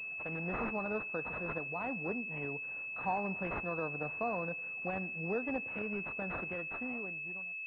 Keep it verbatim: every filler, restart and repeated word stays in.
I mean, this is one of those purchases that why wouldn't you call and place an order over the phone when we're going to pay the expense to get it to you and you don't have to